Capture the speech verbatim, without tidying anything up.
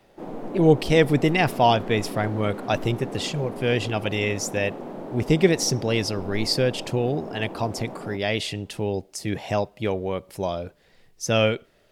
Well, Kev, within our five Bs framework, I think that the short version of it is that we think of it simply as a research tool and a content creation tool to help your workflow. So